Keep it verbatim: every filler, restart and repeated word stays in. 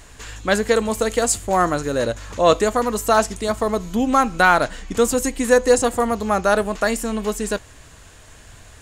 Mas eu quero mostrar aqui as formas, galera. Ó, tem a forma do Sasuke, tem a forma do Madara. Então se você quiser ter essa forma do Madara, eu vou estar ensinando vocês a...